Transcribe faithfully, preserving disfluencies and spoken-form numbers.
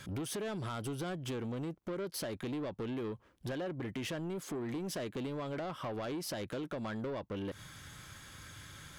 दुसऱ्या म्हाझुजांत जर्मनींत परत सायकली वापरल्यो जाल्यार ब्रिटिशांनी फोल्डिंग सायकलीं वांगडा हवाई सायकल कमांडो वापरले.